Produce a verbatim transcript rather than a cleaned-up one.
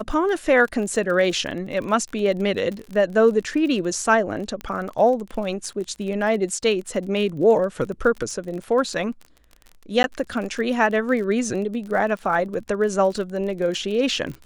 Upon a fair consideration, it must be admitted that though the treaty was silent upon all the points which the United States had made war for the purpose of enforcing, yet the country had every reason to be gratified with the result of the negotiation,